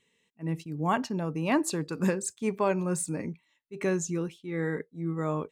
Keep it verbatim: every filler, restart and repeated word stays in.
And if you want to know the answer to this, keep on listening, because you'll hear you wrote,